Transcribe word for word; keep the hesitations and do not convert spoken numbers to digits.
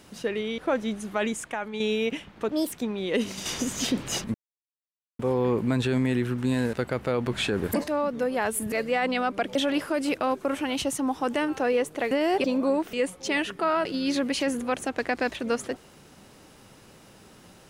Musieli chodzić z walizkami, pod niskimi jeździć. Bo będziemy mieli w Lublinie P K P obok siebie. To dojazd. Ja nie ma parku. Jeżeli chodzi o poruszanie się samochodem, to jest tragedia. Parkingów jest ciężko i żeby się z dworca P K P przedostać.